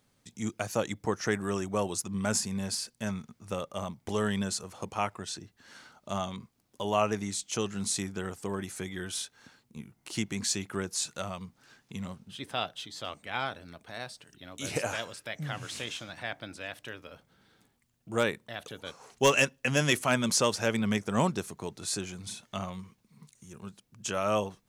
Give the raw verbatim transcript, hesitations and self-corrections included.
you I thought you portrayed really well was the messiness and the um, blurriness of hypocrisy. Um, a lot of these children see their authority figures you know, keeping secrets. Um, you know, she thought she saw God in the pastor. You know, that's, yeah. that was that conversation that happens after the right after the well, and and then they find themselves having to make their own difficult decisions. Um, you know, Jael